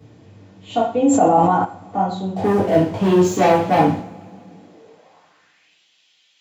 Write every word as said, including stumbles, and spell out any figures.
Shopping Selamat, Tan Soo Khoon and Tay Xiao Fang.